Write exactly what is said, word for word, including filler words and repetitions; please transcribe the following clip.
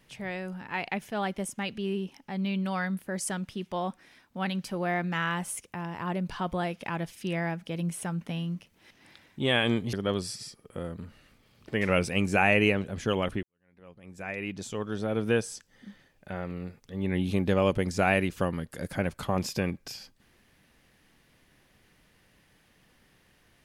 True. I, I feel like this might be a new norm for some people, wanting to wear a mask uh, out in public out of fear of getting something. Yeah, and that was um, thinking about his anxiety. I'm, I'm sure a lot of people are going to develop anxiety disorders out of this. Um, and, you know, you can develop anxiety from a, a kind of constant